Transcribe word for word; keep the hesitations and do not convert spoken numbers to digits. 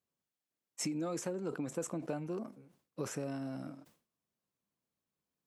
Sí, no, ¿sabes lo que me estás contando? O sea,